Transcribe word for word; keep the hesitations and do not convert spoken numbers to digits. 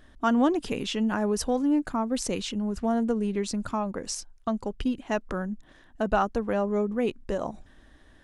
On one occasion, I was holding a conversation with one of the leaders in Congress, Uncle Pete Hepburn, about the railroad rate bill.